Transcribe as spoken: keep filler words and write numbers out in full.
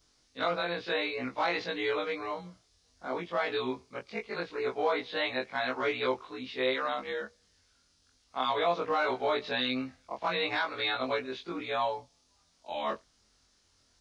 You know what I'm trying to say? Invite us into your living room. Uh, we try to meticulously avoid saying that kind of radio cliche around here. Uh, we also try to avoid saying, a funny thing happened to me on the way to the studio, or